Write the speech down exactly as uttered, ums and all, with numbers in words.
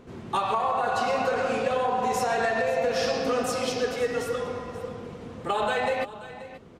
A ka da qendër i lam disa elemente shumë të rëndësishme të jetës tonë. Prandaj ne